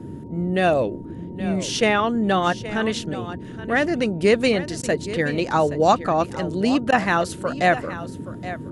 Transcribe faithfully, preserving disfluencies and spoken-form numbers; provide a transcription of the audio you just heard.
No, no, you shall not shall punish me. Not punish Rather than give in to such tyranny, I'll walk off and leave the house forever.